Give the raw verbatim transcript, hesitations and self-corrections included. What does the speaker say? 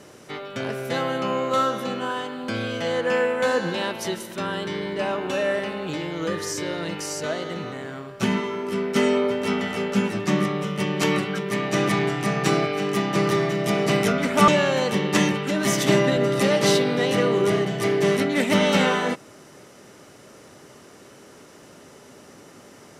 I fell in love and I needed a roadmap to find out where he lives, so excited now.